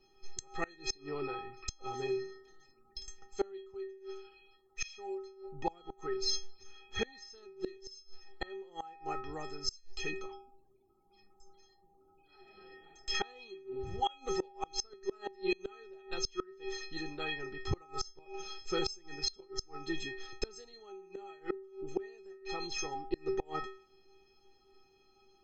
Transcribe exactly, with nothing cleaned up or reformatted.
I pray this in your name. Amen. Very quick, short Bible quiz. Who said this? Am I my brother's keeper? Cain. Wonderful. I'm so glad that you know that. That's terrific. You didn't know you're going to be put on the spot first thing in this talk this morning, did you? Does anyone know where that comes from in the Bible?